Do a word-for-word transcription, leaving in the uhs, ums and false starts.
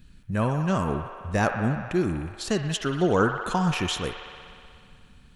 "No, no, that won't do," said Mister Lord cautiously.